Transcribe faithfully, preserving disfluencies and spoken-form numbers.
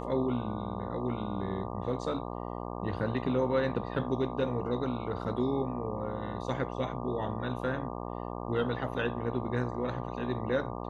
في اول اول مسلسل، يخليك اللي هو بقى انت بتحبه جدا، والراجل خدوم وصاحب صاحبه وعمال فاهم، ويعمل حفله عيد ميلاده، بيجهز له حفله عيد الميلاد،